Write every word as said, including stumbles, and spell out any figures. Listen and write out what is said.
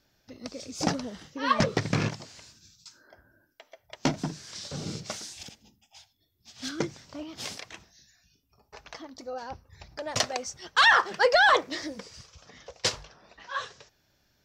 Okay, sige mo. Sige mo. Naman, dang it. Time to go out. Go out, guys. Ah! My God!